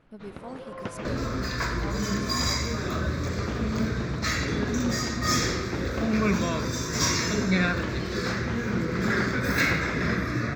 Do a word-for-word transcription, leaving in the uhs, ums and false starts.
But before he could speak, 콩물 뭐 어떻게 해야 되지?